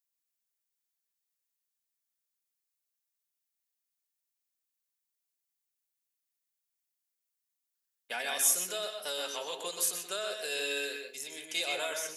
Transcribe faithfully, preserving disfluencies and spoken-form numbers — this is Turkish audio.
Yani aslında e, hava konusunda e, bizim ülkeyi ararsın